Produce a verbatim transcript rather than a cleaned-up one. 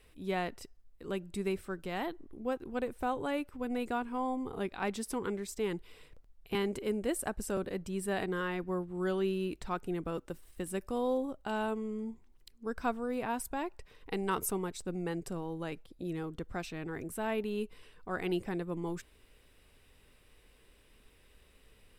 Yet, like, do they forget what, what it felt like when they got home? Like, I just don't understand. And in this episode, Adizah and I were really talking about the physical um, recovery aspect and not so much the mental, like, you know, depression or anxiety or any kind of emotion.